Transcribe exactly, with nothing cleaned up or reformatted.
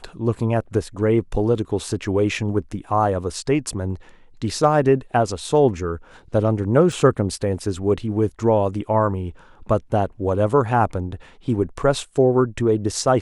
looking at this grave political situation with the eye of a statesman, decided as a soldier that under no circumstances would he withdraw the army, but that whatever happened, he would press forward to a decisive